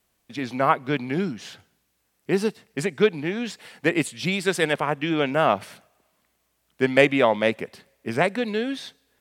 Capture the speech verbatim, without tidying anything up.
is not good news. Is it? Is it good news that it's Jesus and if I do enough, then maybe I'll make it? Is that good news?